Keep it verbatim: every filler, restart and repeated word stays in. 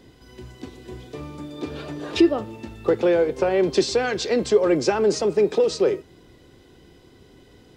Cuba. Quickly out of time. To search into or examine something closely.